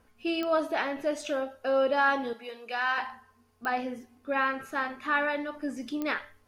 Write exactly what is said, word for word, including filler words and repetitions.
He was the ancestor of Oda Nobunaga by his grandson Taira no Kazukina.